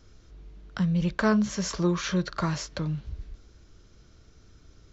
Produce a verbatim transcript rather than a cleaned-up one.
американцы слушают касту